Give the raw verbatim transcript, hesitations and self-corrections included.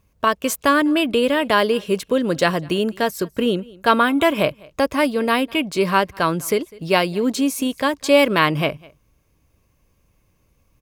पाकिस्तान में डेरा डाले हिजबुल मुजाहिद्दीन का सुप्रीम कमांडर है तथा यूनाइटेड जिहाद काउंसिल या यू जी सी का चेयरमैन है।